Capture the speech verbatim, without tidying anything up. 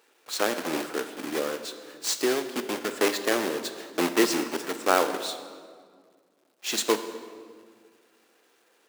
sighed Winnie for a few yards, still keeping her face downwards and busied with her flowers. She spoke.